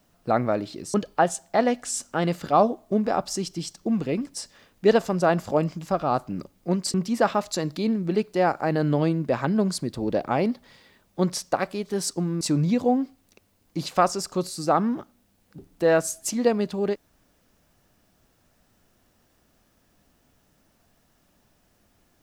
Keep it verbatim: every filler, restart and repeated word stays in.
langweilig ist. Und als Alex eine Frau unbeabsichtigt umbringt, wird er von seinen Freunden verraten. Und um dieser Haft zu entgehen, willigt er einer neuen Behandlungsmethode ein. Und da geht es um Missionierung. Ich fasse es kurz zusammen. Das Ziel der Methode